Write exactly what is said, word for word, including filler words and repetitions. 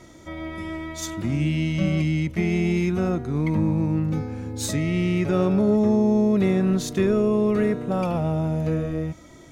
Sleepy lagoon, see the moon in still reply.